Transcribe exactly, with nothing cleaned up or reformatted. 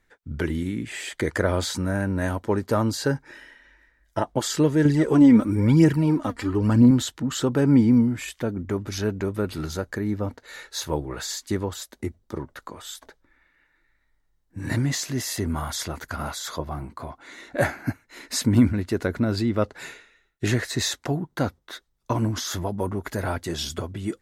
blíž ke krásné Neapolitánce a oslovil je o ním mírným a tlumeným způsobem, jímž tak dobře dovedl zakrývat svou lstivost i prudkost. Nemysli si, má sladká schovanko, smím-li tě tak nazývat, že chci spoutat onu svobodu, která tě zdobí